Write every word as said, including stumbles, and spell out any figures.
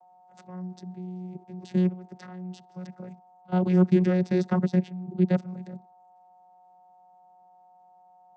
fun to be in tune with the times politically. Uh, we hope you enjoyed today's conversation. We definitely did.